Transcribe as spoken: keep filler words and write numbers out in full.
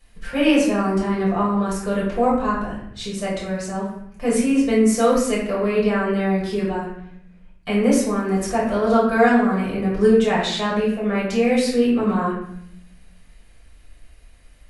Prettiest Valentine of all must go to poor Papa, she said to herself, 'cause he's been so sick away down there in Cuba. And this one that's got the little girl on it in a blue dress shall be for my dear sweet mamma.